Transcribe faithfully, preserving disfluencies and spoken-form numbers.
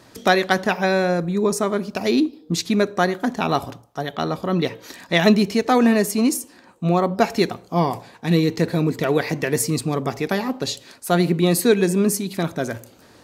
الطريقه تاع بيو سافر كي تعي مش كيما الطريقه تاع الاخر، الطريقه الاخرى مليحه. اي عندي تيتا ولا هنا سينيس مربع تيتا. اه انايا التكامل تاع واحد على سينيس مربع تيتا يعطش صافي. بيان سور لازم نسي كيف نختزل.